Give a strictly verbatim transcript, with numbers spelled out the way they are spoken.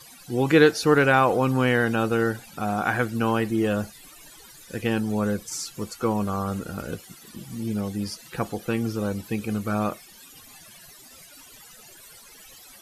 we'll get it sorted out one way or another. Uh, I have no idea, again, what it's what's going on. Uh, if, you know, these couple things that I'm thinking about.